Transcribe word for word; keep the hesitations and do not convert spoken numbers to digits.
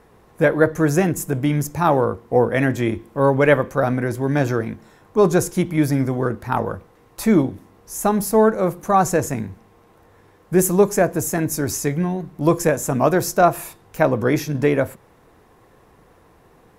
that represents the beam's power or energy or whatever parameters we're measuring. We'll just keep using the word power. Two, some sort of processing. This looks at the sensor signal, looks at some other stuff, calibration data.